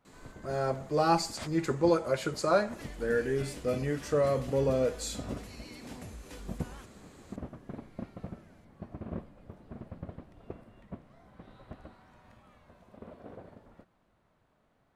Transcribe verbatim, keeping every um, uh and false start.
Uh, last NutriBullet, I should say. There it is, the NutriBullet.